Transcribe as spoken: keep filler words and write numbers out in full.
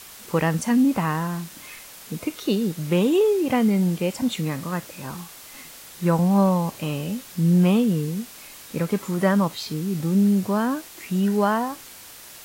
보람찹니다. 특히 매일이라는 게 참 중요한 것 같아요. 영어에 매일 이렇게 부담 없이 눈과 귀와